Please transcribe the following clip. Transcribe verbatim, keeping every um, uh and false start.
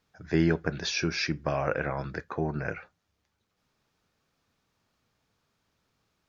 They opened a sushi bar around the corner.